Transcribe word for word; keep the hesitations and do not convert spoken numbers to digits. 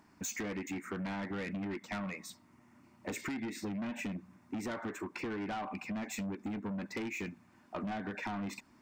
strategy for Niagara and Erie counties. As previously mentioned, these efforts were carried out in connection with the implementation of Niagara County's